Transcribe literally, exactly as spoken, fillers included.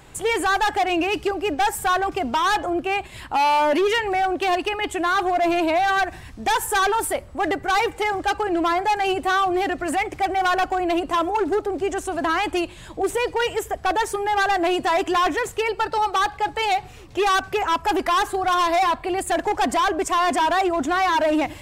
इसलिए ज्यादा करेंगे क्योंकि दस सालों के बाद उनके रीजन में, उनके हल्के में चुनाव हो रहे हैं और दस सालों से वो डिप्राइव थे, उनका कोई नुमाइंदा नहीं था, उन्हें रिप्रेजेंट करने वाला कोई नहीं था, मूलभूत उनकी जो सुविधाएं थी उसे कोई इस कदर सुनने वाला नहीं था। एक लार्जर स्केल पर तो हम बात करते हैं कि आपके आपका विकास हो रहा है, आपके लिए सड़कों का जाल बिछाया जा रहा है, योजनाएं आ रही हैं,